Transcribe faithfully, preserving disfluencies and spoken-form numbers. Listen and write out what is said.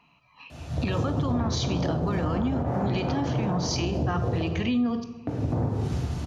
Il retourne ensuite à Bologne où il est influencé par Pellegrino.